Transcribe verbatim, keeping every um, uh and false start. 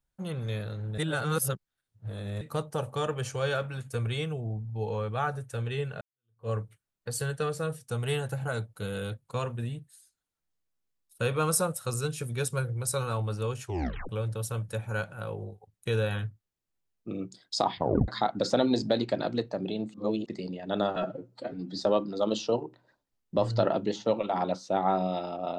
ان إن دي اللي انا لسه آه، كتر كارب شويه قبل التمرين وب- وبعد التمرين قبل الكارب، بحيث ان انت مثلا في التمرين هتحرق الك- الكارب دي، فيبقى مثلا ما تخزنش في جسمك مثلا او ما تزودش لو انت مثلا بتحرق او كده يعني. مم. صح، عندك حق. بس انا بالنسبه لي كان قبل التمرين في قوي تاني، يعني انا كان بسبب نظام الشغل مم. بفطر قبل الشغل على الساعه